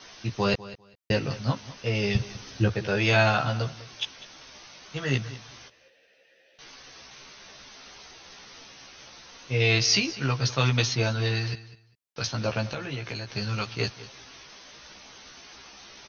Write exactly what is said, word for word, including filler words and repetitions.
y poder hacerlos, ¿no? Eh, lo que todavía ando... Dime, dime. Eh, sí, lo que he estado investigando es bastante rentable, ya que la tecnología